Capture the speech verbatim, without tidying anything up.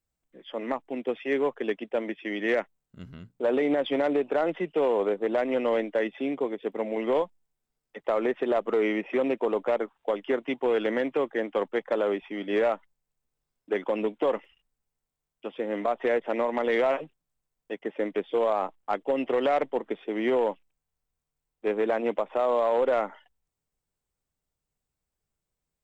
son más puntos ciegos que le quitan visibilidad. Uh-huh. La Ley Nacional de Tránsito, desde el año noventa y cinco que se promulgó, establece la prohibición de colocar cualquier tipo de elemento que entorpezca la visibilidad del conductor. Entonces, en base a esa norma legal, es que se empezó a, a controlar, porque se vio desde el año pasado ahora